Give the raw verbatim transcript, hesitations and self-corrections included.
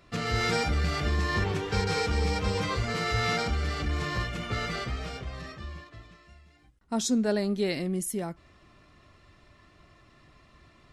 Ashëndalengje emisiak.